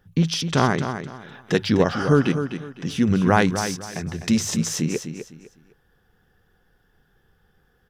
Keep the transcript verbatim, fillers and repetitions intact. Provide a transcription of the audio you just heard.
Each time that you are hurting the human rights and the decency